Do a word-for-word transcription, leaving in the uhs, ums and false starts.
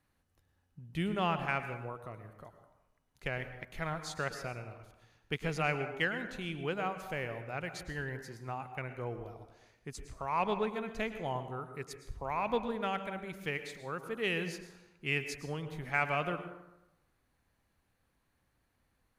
Do not have them work on your car. Okay? I cannot stress that enough. Because I will guarantee without fail that experience is not going to go well. It's probably going to take longer. It's probably not going to be fixed. Or if it is, it's going to have other